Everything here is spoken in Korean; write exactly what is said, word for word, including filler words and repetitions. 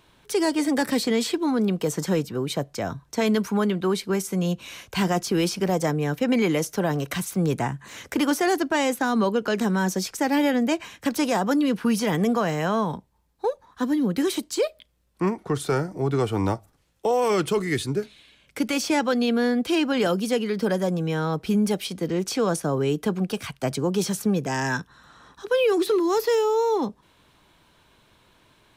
솔직하게 생각하시는 시부모님께서 저희 집에 오셨죠. 저희는 부모님도 오시고 했으니 다 같이 외식을 하자며 패밀리 레스토랑에 갔습니다. 그리고 샐러드바에서 먹을 걸 담아와서 식사를 하려는데 갑자기 아버님이 보이질 않는 거예요. 어? 아버님 어디 가셨지? 응? 글쎄 어디 가셨나? 어 저기 계신데? 그때 시아버님은 테이블 여기저기를 돌아다니며 빈 접시들을 치워서 웨이터분께 갖다 주고 계셨습니다. 아버님 여기서 뭐 하세요?